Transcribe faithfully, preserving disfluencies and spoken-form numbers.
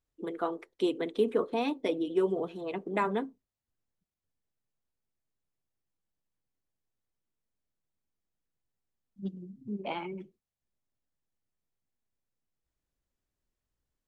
mình còn kịp mình kiếm chỗ khác, tại vì vô mùa hè nó cũng đông lắm. Dạ.